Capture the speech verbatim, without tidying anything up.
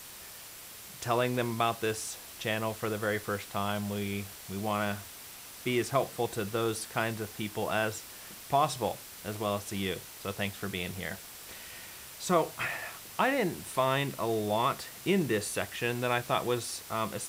telling them about this channel for the very first time. We we want to be as helpful to those kinds of people as possible, as well as to you. So thanks for being here. So I didn't find a lot in this section that I thought was um,